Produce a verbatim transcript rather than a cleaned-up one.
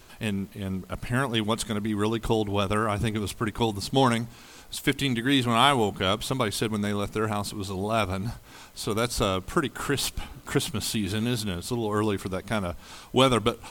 And and apparently what's going to be really cold weather. I think it was pretty cold this morning. It was fifteen degrees when I woke up. Somebody said when they left their house it was eleven. So that's a pretty crisp Christmas season, isn't it? It's a little early for that kind of weather. But